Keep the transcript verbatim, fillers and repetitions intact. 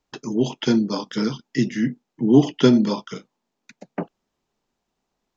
Wurtemberger et du Wurtemberger.